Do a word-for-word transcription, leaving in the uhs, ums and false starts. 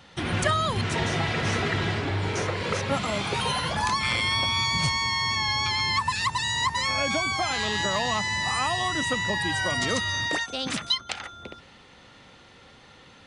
Don't! Uh-oh. Uh, don't cry, little girl. Uh, I'll order some cookies from you. Thanks.